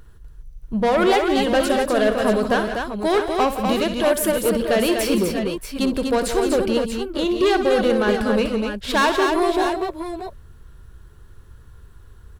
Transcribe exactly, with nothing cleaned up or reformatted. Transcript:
বড়লাট নির্বাচন করার ক্ষমতা কোর্ট অফ ডিরেক্টরসের অধিকারী ছিল, কিন্তু পছন্দটি ইন্ডিয়া বোর্ডের মাধ্যমে সার্বভৌম